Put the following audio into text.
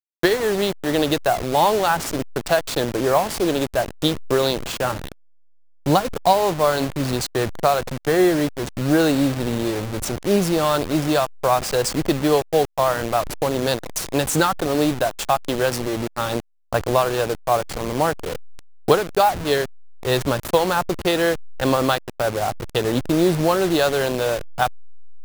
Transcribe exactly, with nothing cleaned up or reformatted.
Very reef, you're going to get that long-lasting protection, but you're also going to get that deep, brilliant shine. Like all of our enthusiast grade products, Barrier Reef is really easy to use. It's an easy on, easy off process. You could do a whole car in about twenty minutes, and it's not going to leave that chalky residue behind like a lot of the other products on the market. What I've got here is my foam applicator and my microfiber applicator. You can use one or the other in the